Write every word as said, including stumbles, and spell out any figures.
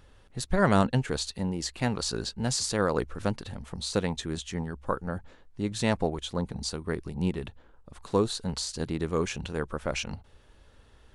His paramount interest in these canvases necessarily prevented him from setting to his junior partner the example which Lincoln so greatly needed, of close and steady devotion to their profession.